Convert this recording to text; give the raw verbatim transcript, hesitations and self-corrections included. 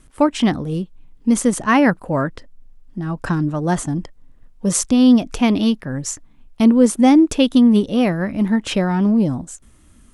Fortunately, Missus Eyrecourt, now convalescent, was staying at Ten Acres and was then taking the air in her chair on wheels.